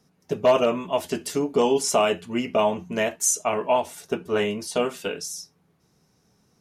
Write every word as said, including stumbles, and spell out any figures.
The bottom of the two goal side rebound nets are off the playing surface.